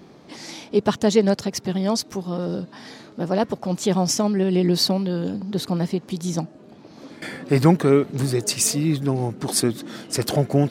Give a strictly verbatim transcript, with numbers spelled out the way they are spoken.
et partager notre expérience pour, euh, ben voilà, pour qu'on tire ensemble les leçons de, de ce qu'on a fait depuis dix ans. Et donc, euh, vous êtes ici dans, pour ce, cette rencontre